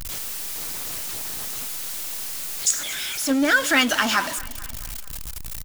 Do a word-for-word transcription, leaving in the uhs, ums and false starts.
So now, friends, I have this.